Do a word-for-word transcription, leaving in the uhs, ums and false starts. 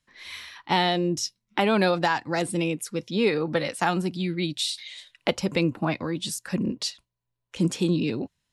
And I don't know if that resonates with you, but it sounds like you reached a tipping point where you just couldn't continue.